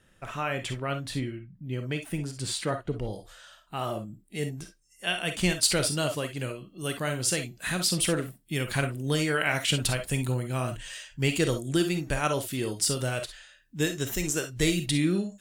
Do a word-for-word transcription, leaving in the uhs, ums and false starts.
hide, to run to, you know, make things destructible. Um, and I can't stress enough, like, you know, like Ryan was saying, have some sort of, you know, kind of layer action type thing going on. Make it a living battlefield so that the the things that they do